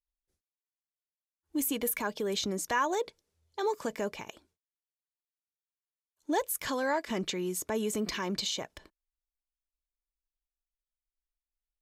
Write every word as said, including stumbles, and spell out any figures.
We see this calculation is valid, and we'll click OK. Let's color our countries by using time to ship.